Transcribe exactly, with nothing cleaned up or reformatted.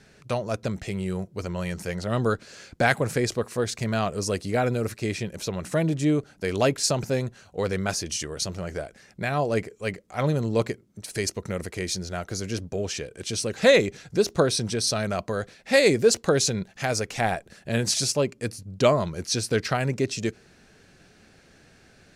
Don't let them ping you with a million things. I remember back when Facebook first came out, it was like you got a notification if someone friended you, they liked something, or they messaged you or something like that. Now, like, like I don't even look at Facebook notifications now because they're just bullshit. It's just like, hey, this person just signed up, or hey, this person has a cat. And it's just like, it's dumb. It's just they're trying to get you to